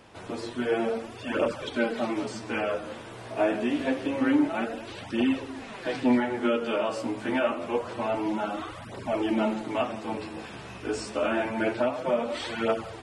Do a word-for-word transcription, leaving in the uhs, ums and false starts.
Was wir hier ausgestellt haben, ist der I D-Hacking-Ring. I D-Hacking-Ring wird aus dem Fingerabdruck von, von jemandem gemacht und ist eine Metapher für